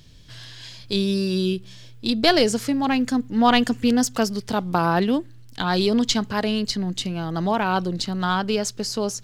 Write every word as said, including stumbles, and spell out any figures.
E, e beleza, fui morar em, morar em Campinas por causa do trabalho. Aí eu não tinha parente, não tinha namorado, não tinha nada. E as pessoas